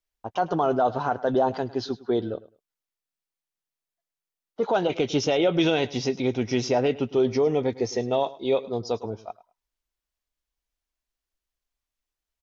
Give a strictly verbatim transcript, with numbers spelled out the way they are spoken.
Ma tanto mi hanno dato carta bianca anche su quello. E quando è che ci sei? Io ho bisogno che, ci se- che tu ci sia te tutto il giorno perché se no io non so come fare.